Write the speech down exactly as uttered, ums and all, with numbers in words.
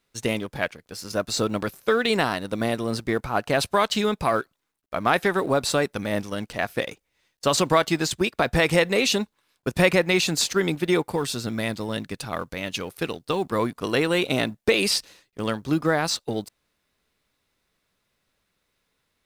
This is Daniel Patrick. This is episode number thirty-nine of the Mandolins of Beer podcast, brought to you in part by my favorite website, The Mandolin Cafe. It's also brought to you this week by Peghead Nation. With Peghead Nation's streaming video courses in mandolin, guitar, banjo, fiddle, dobro, ukulele, and bass, you'll learn bluegrass, old